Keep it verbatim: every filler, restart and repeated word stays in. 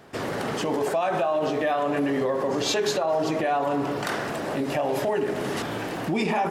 It's over five dollars a gallon in New York, over six dollars a gallon in California. We have